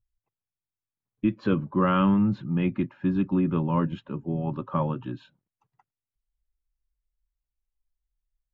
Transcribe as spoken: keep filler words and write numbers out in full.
Its of grounds make it physically the largest of all the colleges.